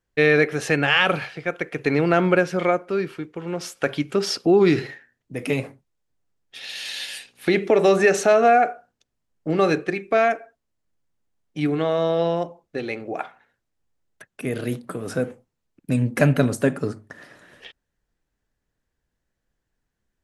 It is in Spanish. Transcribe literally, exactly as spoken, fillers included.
Eh, de cenar, fíjate que tenía un hambre hace rato y fui por unos taquitos. Uy, ¿De qué? fui por dos de asada, uno de tripa y uno de lengua. Qué rico, o sea, me encantan los tacos.